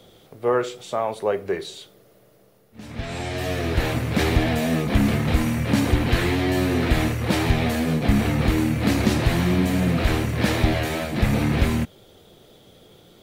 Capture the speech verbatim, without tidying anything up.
verse sounds like this.